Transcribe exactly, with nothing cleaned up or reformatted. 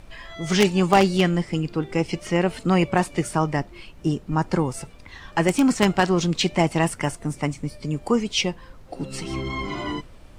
в жизни военных, и не только офицеров, но и простых солдат и матросов. А затем мы с вами продолжим читать рассказ Константина Станюковича «Куцый».